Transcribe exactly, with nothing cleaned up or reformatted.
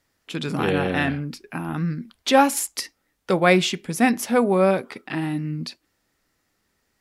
designer, yeah. and um, just the way she presents her work and